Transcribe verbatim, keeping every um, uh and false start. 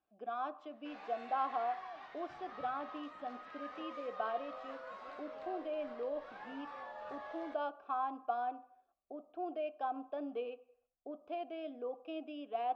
ग्रां च भी जंदा हा, उस ग्रां दी संस्कृति दे बारे च, उत्थूं दे लोक गीत, उत्थूं दा खान पान, उत्थूं दे कम्म धंदे, उत्थे दे लोकें दी रैह्त